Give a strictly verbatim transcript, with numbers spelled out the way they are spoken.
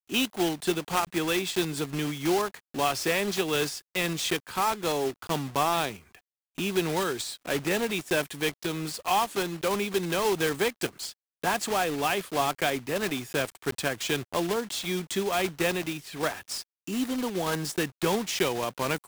equal to the populations of New York, Los Angeles, and Chicago combined. Even worse, identity theft victims often don't even know they're victims. That's why LifeLock Identity Theft Protection alerts you to identity threats, even the ones that don't show up on a